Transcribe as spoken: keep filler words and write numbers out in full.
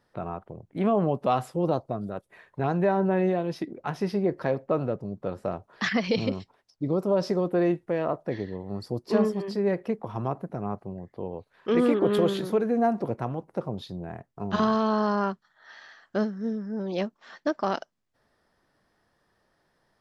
たなと思って。今思うと、あ、そうだったんだ。なんであんなにあのし足しげく通ったんだと思ったらさ、はうん、い。仕事は仕事でいっぱいあったけど、うん、そっちはそっちうん。で結構ハマってたなと思うと、うで、結構調子、んうん。それでなんとか保ってたかもしれない。うん。ああ、うんうんうん。いや、なんか、